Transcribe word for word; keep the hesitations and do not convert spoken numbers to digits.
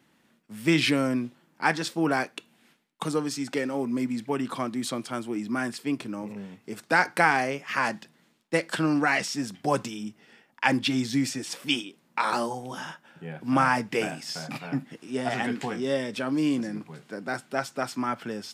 vision. I just feel like, because obviously he's getting old, maybe his body can't do sometimes what his mind's thinking of. Mm. If that guy had Declan Rice's body and Jesus' feet, oh, yeah, my fair, days. Fair, fair, fair. Yeah, that's a good point. Yeah, do you know what I mean? That's and that, that's that's that's my place.